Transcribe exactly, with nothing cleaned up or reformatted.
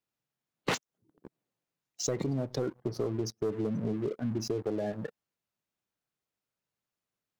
Second method to solve this problem is undecipher land.